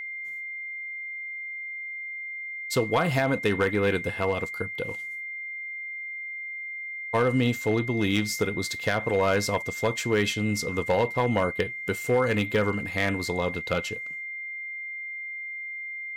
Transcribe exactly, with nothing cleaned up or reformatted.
So why haven't they regulated the hell out of crypto? Part of me fully believes that it was to capitalize off the fluctuations of the volatile market before any government hand was allowed to touch it.